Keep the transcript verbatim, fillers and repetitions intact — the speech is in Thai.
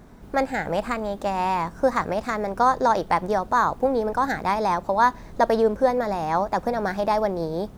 มันหาไม่ทันไงแกคือหาไม่ทันมันก็รออีกแป๊บเดียวเปล่าพรุ่งนี้มันก็หาได้แล้วเพราะว่าเราไปยืมเพื่อนมาแล้วแต่เพื่อนเอามาให้ได้วันนี้